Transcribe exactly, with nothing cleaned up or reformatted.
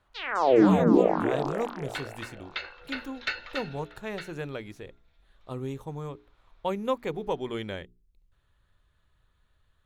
মই ড্ৰাইভাৰক মেছেজ দিছিলোঁ, কিন্তু তেওঁ মদ খাই আছে যেন লাগিছে আৰু এই সময়ত অন্য কেবো পাবলৈ নাই।